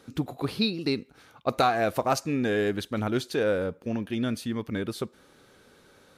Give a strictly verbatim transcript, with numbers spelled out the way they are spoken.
Du kunne gå helt ind, og der er forresten, øh, hvis man har lyst til at bruge nogle grineren timer på nettet, så